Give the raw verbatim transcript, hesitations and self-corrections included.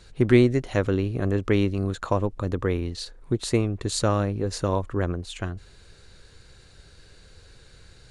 He breathed heavily, and his breathing was caught up by the breeze, which seemed to sigh a soft remonstrance.